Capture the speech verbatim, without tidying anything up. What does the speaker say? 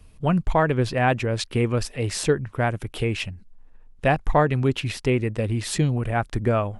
One part of his address gave us a certain gratification, that part in which he stated that he soon would have to go.